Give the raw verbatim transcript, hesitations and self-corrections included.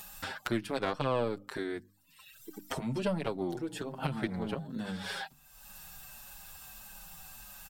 그 일종의 나사 그 본부장이라고 그렇죠. 알고 있는 거죠. 네.